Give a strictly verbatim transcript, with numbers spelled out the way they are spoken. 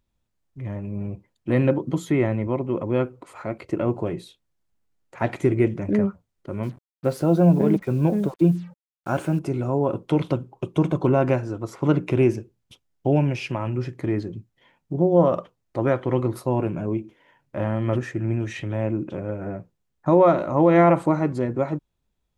يعني لان ب- بصي يعني برضو ابويا في حاجات كتير قوي كويس، في حاجات كتير جدا كمان. امم. تمام. بس هو زي ما بقول امم. لك امم. النقطه دي، عارفه انت اللي هو التورته التورته كلها جاهزه بس فاضل الكريزه. هو مش ما عندوش الكريزه دي. وهو طبيعته راجل صارم قوي، آه ملوش في اليمين والشمال. آه هو هو يعرف واحد زائد واحد